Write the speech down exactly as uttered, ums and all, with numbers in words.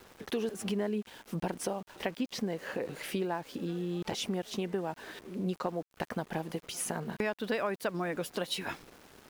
którzy zginęli w bardzo tragicznych chwilach i ta śmierć nie była nikomu tak naprawdę pisana. Ja tutaj ojca mojego straciłam.